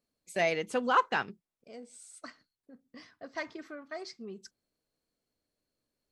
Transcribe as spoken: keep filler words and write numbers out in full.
excited. So welcome. Yes. Well, thank you for inviting me. It's